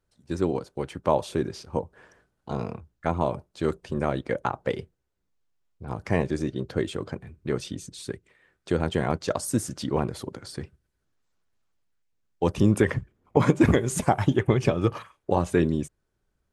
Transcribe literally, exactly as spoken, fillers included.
就是我我去报税的时候，嗯，刚好就听到一个阿伯，然后看起来就是已经退休，可能六七十岁，结果他居然要缴四十几万的所得税。我听这个，我整个傻眼，我想说，哇塞，你